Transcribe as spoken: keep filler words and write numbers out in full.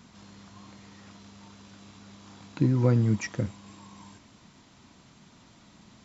ты вонючка